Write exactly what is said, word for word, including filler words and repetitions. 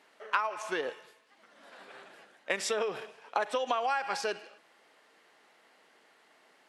outfit. And so I told my wife, I said,